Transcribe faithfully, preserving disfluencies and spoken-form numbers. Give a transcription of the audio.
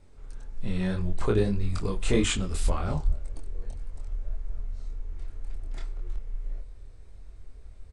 And we'll put in the location of the file.